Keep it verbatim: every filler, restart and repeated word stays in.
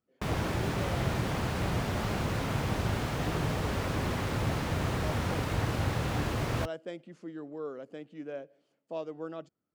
I thank you for your word. I thank you that, Father, we're not